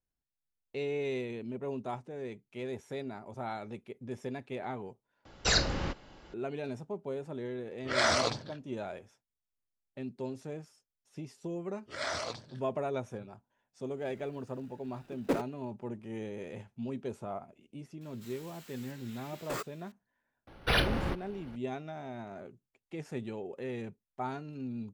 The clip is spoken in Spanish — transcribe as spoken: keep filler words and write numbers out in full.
Eh, me preguntaste de qué de cena, o sea, de qué de cena qué hago. La milanesa pues puede salir en muchas cantidades. Entonces, si sobra, va para la cena. Solo que hay que almorzar un poco más temprano porque es muy pesada. Y si no llego a tener nada para cena, una cena liviana, qué sé yo, eh, pan